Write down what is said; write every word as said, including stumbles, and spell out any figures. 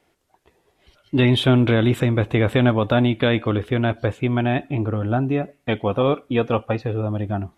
Jameson realiza investigaciones botánicas y colecciona especímenes en Groenlandia, Ecuador y otros países sudamericanos.